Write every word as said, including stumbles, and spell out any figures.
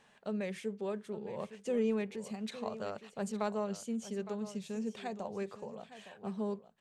呃美食博主，就是因为之前炒的乱七八糟的新奇的东西实在是太倒胃口了，然后